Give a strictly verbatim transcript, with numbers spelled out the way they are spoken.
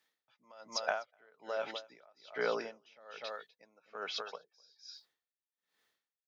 months after it left the Australian chart in the first place.